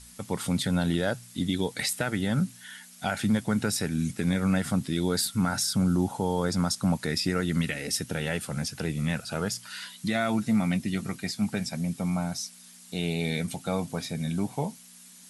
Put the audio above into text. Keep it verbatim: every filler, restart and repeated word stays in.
por funcionalidad y digo, está bien. A fin de cuentas, el tener un iPhone, te digo, es más un lujo, es más como que decir, oye, mira, ese trae iPhone, ese trae dinero, ¿sabes? Ya últimamente yo creo que es un pensamiento más eh, enfocado pues en el lujo